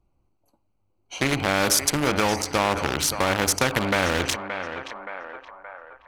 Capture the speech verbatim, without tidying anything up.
She has two adult daughters by her second marriage.